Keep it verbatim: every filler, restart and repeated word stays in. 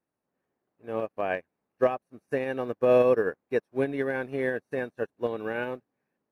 You know, if I drop some sand on the boat or it gets windy around here and sand starts blowing around,